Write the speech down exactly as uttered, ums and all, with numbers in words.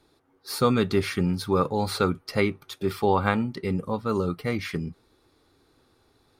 Some editions were also taped beforehand in other location.